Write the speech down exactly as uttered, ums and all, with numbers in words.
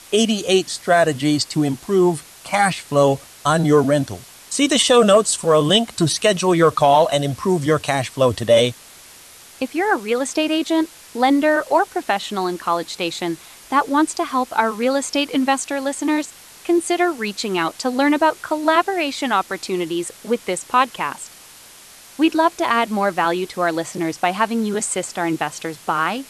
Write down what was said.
eighty-eight strategies to improve cash flow on your rental. See the show notes for a link to schedule your call and improve your cash flow today. If you're a real estate agent, lender, or professional in College Station that wants to help our real estate investor listeners, consider reaching out to learn about collaboration opportunities with this podcast. We'd love to add more value to our listeners by having you assist our investors buy,